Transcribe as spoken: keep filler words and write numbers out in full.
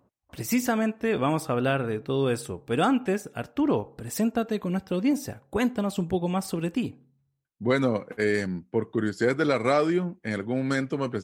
Precisamente vamos a hablar de todo eso, pero antes, Arturo, preséntate con nuestra audiencia, cuéntanos un poco más sobre ti. Bueno, eh, por curiosidad de la radio, en algún momento me